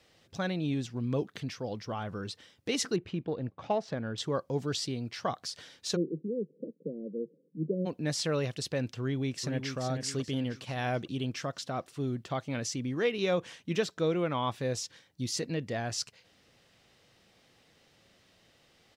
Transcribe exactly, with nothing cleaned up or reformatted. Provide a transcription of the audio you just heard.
planning to use remote control drivers, basically people in call centers who are overseeing trucks. So if you're a truck driver, you don't necessarily have to spend three weeks three in a weeks truck, in a sleeping in your cab, eating truck stop food, talking on a C B radio. You just go to an office, you sit in a desk.